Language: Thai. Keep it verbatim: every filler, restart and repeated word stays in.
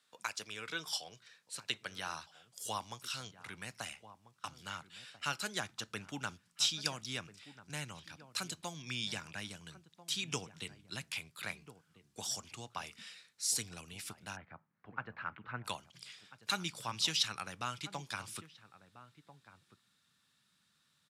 อาจจะมีเรื่องของสติปัญญาความมั่งคั่งหรือแม้แต่อำนาจหากท่านอยากจะเป็นผู้นำที่ยอดเยี่ยมแน่นอนครับท่านจะต้องมีอย่างใดอย่างหนึ่งที่โดดเด่นและแข็งแกร่งกว่าคนทั่วไปสิ่งเหล่านี้ฝึกได้ครับผมอาจจะถามทุกท่านก่อนท่านมีความเชี่ยวชาญอะไรบ้างที่ต้องการฝึก